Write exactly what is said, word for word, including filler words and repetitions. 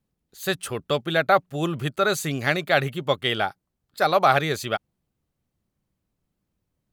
ସେ ଛୋଟ ପିଲାଟା ପୁଲ୍ ଭିତରେ ସିଙ୍ଘାଣି କାଢ଼ିକି ପକେଇଲା । ଚାଲ ବାହାରି ଆସିବା ।